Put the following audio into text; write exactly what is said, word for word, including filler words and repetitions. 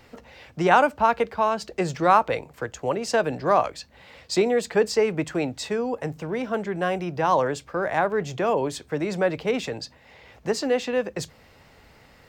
The out-of-pocket cost is dropping for twenty-seven drugs. Seniors could save between two and three hundred ninety dollars per average dose for these medications. This initiative is